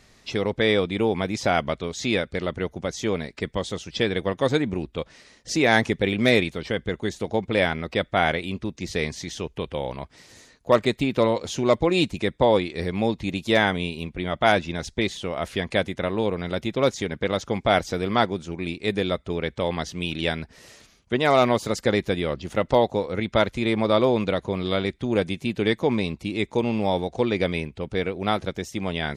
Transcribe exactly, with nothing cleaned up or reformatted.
europeo di Roma di sabato, sia per la preoccupazione che possa succedere qualcosa di brutto, sia anche per il merito, cioè per questo compleanno che appare in tutti i sensi sottotono. Qualche titolo sulla politica e poi eh, molti richiami in prima pagina, spesso affiancati tra loro nella titolazione, per la scomparsa del mago Zurlì e dell'attore Thomas Milian. Veniamo alla nostra scaletta di oggi. Fra poco ripartiremo da Londra con la lettura di titoli e commenti e con un nuovo collegamento per un'altra testimonianza